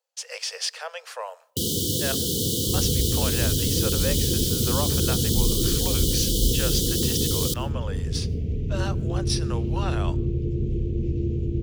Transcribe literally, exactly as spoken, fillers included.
excess coming from? Now, it must be pointed out these sort of excesses are often nothing more than flukes, just statistical anomalies. But once in a while,